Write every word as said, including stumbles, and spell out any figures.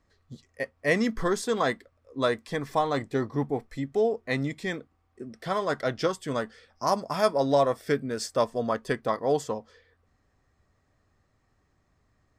any person like like can find like their group of people, and you can kind of like adjust to like I'm, I have a lot of fitness stuff on my TikTok also.